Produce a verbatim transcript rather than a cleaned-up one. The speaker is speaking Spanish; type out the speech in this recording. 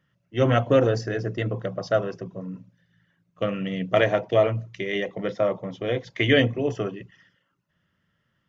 Yo me acuerdo de ese, ese tiempo que ha pasado esto con, con mi pareja actual, que ella conversaba con su ex, que yo incluso